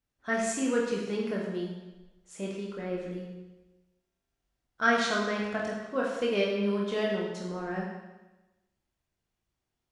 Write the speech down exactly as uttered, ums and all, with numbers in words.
I see what you think of me, said he gravely. I shall make but a poor figure in your journal tomorrow.